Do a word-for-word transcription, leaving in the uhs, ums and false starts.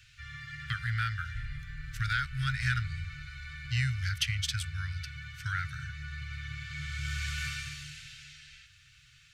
But remember, for that one animal, you have changed his world forever.